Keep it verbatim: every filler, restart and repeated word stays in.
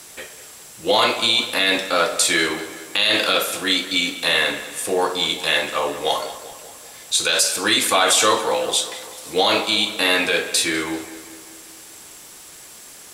one E and a two, and a three E and four E and a one. So that's three five-stroke rolls, one E and a two,